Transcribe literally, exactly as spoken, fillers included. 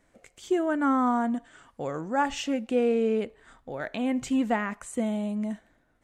QAnon or Russiagate or anti-vaxxing